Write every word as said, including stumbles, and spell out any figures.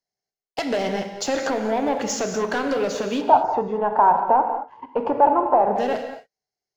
Ebbene, cerca un uomo che sta giocando la sua vita su di una carta e che per non perdere